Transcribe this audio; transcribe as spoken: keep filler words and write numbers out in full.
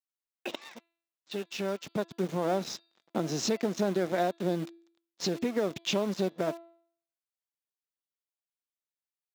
The church puts before us on the second Sunday of Advent the figure of John the Baptist.